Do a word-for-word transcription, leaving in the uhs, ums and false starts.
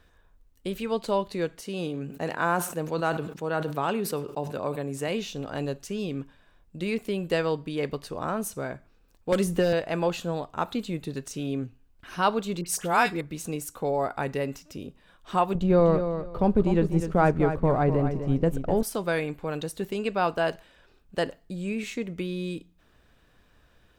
If you will talk to your team and ask them what are the, what are the values of, of the organization and the team, do you think they will be able to answer? What is the emotional aptitude to the team? How would you describe your business core identity? How would your, your competitors describe, describe your core, core identity? identity? That's, That's also very important, just to think about that, that you should be